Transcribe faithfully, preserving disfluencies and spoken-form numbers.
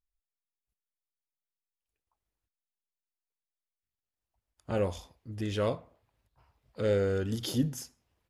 Alors, déjà, euh, liquide.